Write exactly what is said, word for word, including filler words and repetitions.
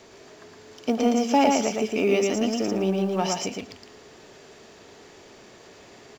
Intensify at selective areas and leave the remaining rustic.